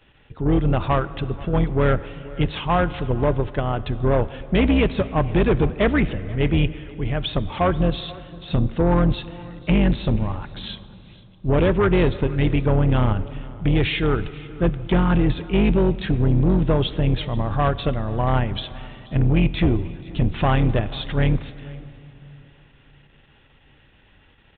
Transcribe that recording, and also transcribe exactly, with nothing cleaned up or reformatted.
root in the heart to the point where it's hard for the love of God to grow. Maybe it's a, a bit of everything. Maybe we have some hardness, some thorns, and some rocks. Whatever it is that may be going on, be assured that God is able to remove those things from our hearts and our lives, and we too can find that strength